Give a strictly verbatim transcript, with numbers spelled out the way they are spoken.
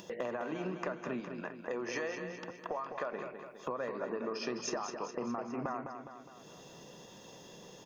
era Lynn Catherine Eugène Poincaré, sorella dello scienziato e matematico